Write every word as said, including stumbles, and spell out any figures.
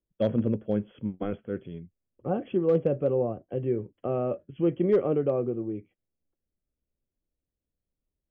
Dolphins on the points, minus thirteen. I actually like that bet a lot. I do. Uh, Zwick, give me your underdog of the week.